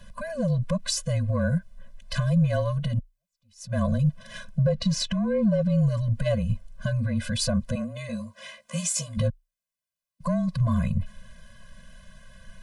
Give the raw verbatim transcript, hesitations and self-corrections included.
Queer little books they were, time-yellowed and smelling, but to story-loving little Betty, hungry for something new, they seemed a gold mine.